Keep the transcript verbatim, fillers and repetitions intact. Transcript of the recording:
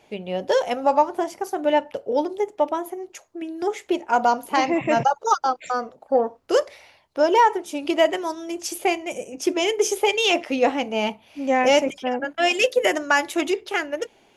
düşünüyordu. Ama babamı tanıştıktan sonra böyle yaptı. Oğlum dedi, baban senin çok minnoş bir adam. Sen neden bu adamdan korktun? Böyle yaptım çünkü dedim onun içi seni, içi beni dışı seni yakıyor hani. Evet, Gerçekten. dünyadan öyle ki dedim, ben çocukken dedim